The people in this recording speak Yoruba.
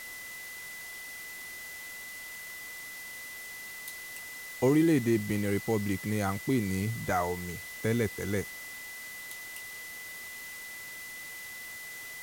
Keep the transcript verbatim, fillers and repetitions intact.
Orílẹ̀-èdè Benin Republic ni à ń pè ní Dahomey tẹ́lẹ̀tẹ́lẹ̀.